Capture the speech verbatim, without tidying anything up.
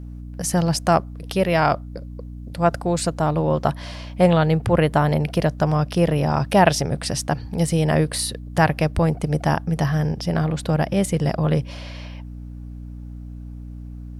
sellaista kirjaa tuhatkuusisataaluvulta, Englannin puritaanin kirjoittamaa kirjaa kärsimyksestä. Ja siinä yksi tärkeä pointti, mitä, mitä hän siinä halusi tuoda esille, oli